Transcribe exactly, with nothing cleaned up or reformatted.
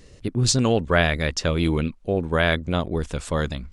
It was an old rag, I tell you, an old rag not worth a farthing.